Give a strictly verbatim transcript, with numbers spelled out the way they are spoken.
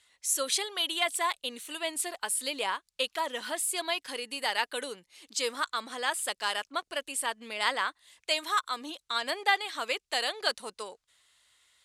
Social मीडियाचा influencer असलेल्या एका रहस्यमय खरेदीदाराकडून जेव्हा आम्हाला सकारात्मक प्रतिसाद मिळाला तेव्हा आम्ही आनंदाने हवेत तरंगत होतो.